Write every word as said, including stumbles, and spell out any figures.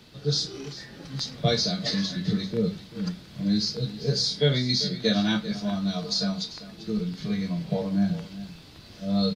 This bass amp seems to be pretty good. I mean, it's, it's very easy to get an amplifier now that sounds good and clean on bottom end. Uh,